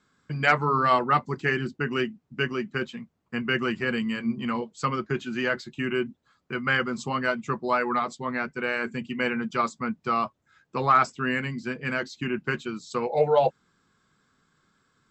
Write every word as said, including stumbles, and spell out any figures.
never uh, replicate his big league big league pitching and big league hitting. And, you know, some of the pitches he executed that may have been swung at in triple A were not swung at today. I think he made an adjustment uh, the last three innings and executed pitches. So overall,